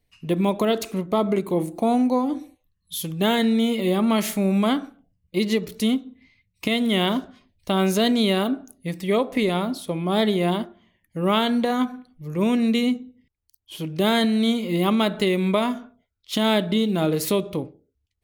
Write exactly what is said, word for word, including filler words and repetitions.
Democratic Republic of Congo, Sudan ey'amashuuma, Egypt, Kenya, Tanzania, Ethiopia, Somalia, Rwanda, Burundi, Sudan ey'amatemba, Chad na Lesotho.